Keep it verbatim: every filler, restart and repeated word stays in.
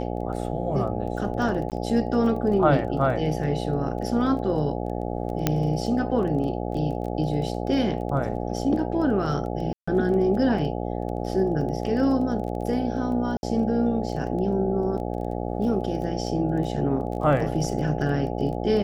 あ、そうなんですね。カタールって中東の国に行って、はいはい、最初はその後、えー、シンガポールに移住して、はい、シンガポールは、えー、ななねんぐらい住んだんですけど、まあ、前半は新聞社、日本の日本経済新聞社のオフィスで働いていて、はい、